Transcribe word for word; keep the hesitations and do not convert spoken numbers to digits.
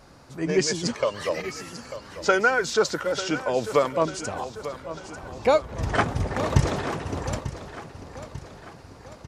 Ignition comes on. So now it's just a question of um, bump start. Go.